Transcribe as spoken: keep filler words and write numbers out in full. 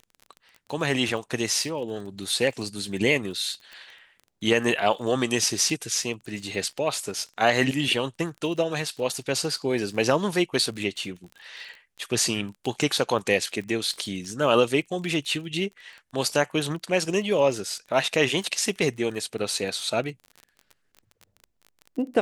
como a religião cresceu ao longo dos séculos, dos milênios, e a ne- a- o homem necessita sempre de respostas, a religião tentou dar uma resposta para essas coisas, mas ela não veio com esse objetivo. Tipo assim, por que que isso acontece? Porque Deus quis. Não, ela veio com o objetivo de mostrar coisas muito mais grandiosas. Eu acho que é a gente que se perdeu nesse processo, sabe?